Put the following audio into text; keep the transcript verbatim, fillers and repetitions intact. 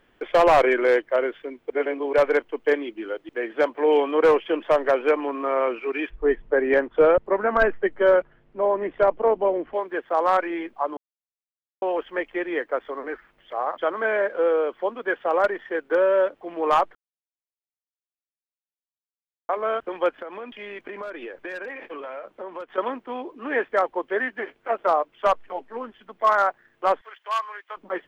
salariile care sunt pe lângă urea dreptul penibile. De exemplu, nu reușim să angajăm un jurist cu experiență. Problema este că nouă ni se aprobă un fond de salarii anual, o șmecherie, ca să o numesc așa, și anume fondul de salarii se dă cumulat învățământ și primărie. De regulă, învățământul nu este acoperit de asta șapte opt luni și după aia, la sfârșitul anului, tot mai